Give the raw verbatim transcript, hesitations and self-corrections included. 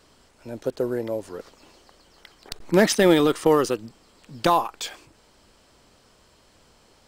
and then put the ring over it. Next thing we look for is a dot.